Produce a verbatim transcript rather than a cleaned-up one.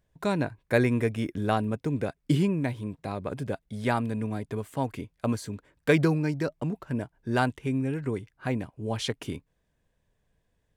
ꯑꯍꯣꯀꯥꯅ ꯀꯂꯤꯡꯒꯒꯤ ꯂꯥꯟ ꯃꯇꯨꯡꯗ ꯏꯍꯤꯡ ꯅꯥꯍꯤꯡ ꯇꯥꯕ ꯑꯗꯨꯗ ꯌꯥꯝꯅ ꯅꯨꯡꯉꯥꯏꯇꯕ ꯐꯥꯎꯈꯤ ꯑꯃꯁꯨꯡ ꯀꯩꯗꯧꯉꯩꯗ ꯑꯃꯨꯛ ꯍꯟꯅ ꯂꯥꯟꯊꯦꯡꯅꯔꯔꯣꯏ ꯍꯥꯏꯅ ꯋꯥꯁꯛꯈꯤ꯫